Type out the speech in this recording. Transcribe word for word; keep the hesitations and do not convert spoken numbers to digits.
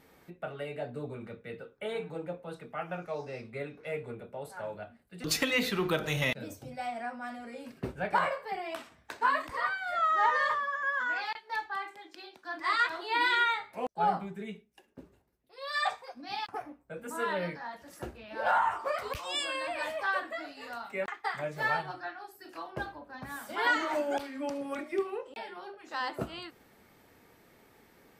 पर लेगा दो गोलगप्पे, तो एक गोलगप्पा उसके पार्टनर का होगा, एक गोलगप्पा उसका होगा। तो चलिए शुरू करते हैं। बिस्मिल्लाहिर्रहमानिर्रहीम। कार्ड पे रहे मैं अपना पार्टनर चेंज करना चाहूंगी। वन टू थ्री मैं तसर तसके यार स्टार किया क्या को कनो उससे कौन को कना यो यो ये रोल में शासिफ